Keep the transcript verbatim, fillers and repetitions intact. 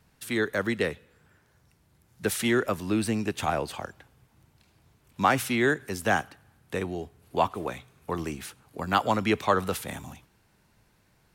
fear every day, the fear of losing the child's heart. My fear is that they will walk away or leave or not want to be a part of the family.